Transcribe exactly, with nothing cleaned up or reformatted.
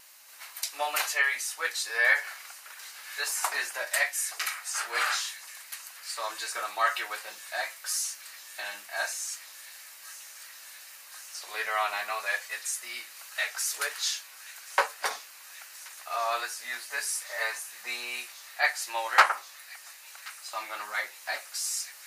momentary switch there. This is the X switch, so I'm just gonna mark it with an X and an S. So later on I know that it's the X switch. Uh, let's use this as the X motor. So I'm gonna write X.